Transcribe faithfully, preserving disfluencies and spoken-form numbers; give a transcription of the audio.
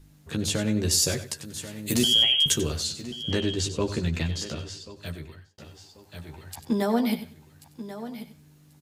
Concerning this sect, it is to us that it is spoken against us everywhere. Everywhere. No one had. No one had.